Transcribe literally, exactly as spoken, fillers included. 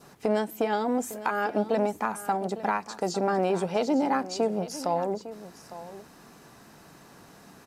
Financiamos a implementação de práticas de manejo regenerativo do solo.